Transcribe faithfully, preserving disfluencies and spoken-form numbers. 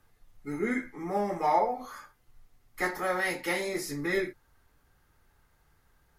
Rue Montmaur, quatre-vingt-quinze mille